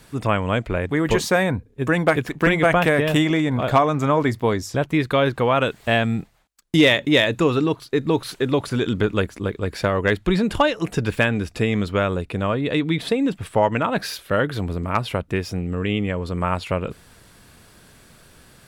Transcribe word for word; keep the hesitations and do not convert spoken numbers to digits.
the time when I played. We were just saying, it, bring back bring, bring back, back uh, yeah. Keeley and I, Collins and all these boys. Let these guys go at it. Um, yeah, yeah, it does. It looks, it looks, it looks a little bit like like like sour grapes, but he's entitled to defend his team as well. Like, you know, I, I, we've seen this before. I mean, Alex Ferguson was a master at this, and Mourinho was a master at it.